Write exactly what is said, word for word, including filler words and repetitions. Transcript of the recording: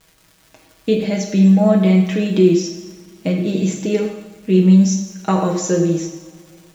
It has been more than three days, and it still remains out of service.